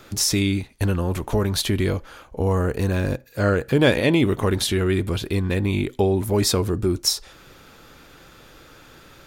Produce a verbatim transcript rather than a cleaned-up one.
see in an old recording studio or in a or in a, any recording studio really, but in any old voiceover booths.